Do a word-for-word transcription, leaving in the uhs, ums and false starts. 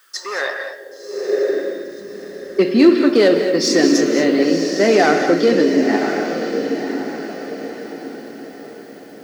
Spirit. If you forgive the sins of any, they are forgiven now.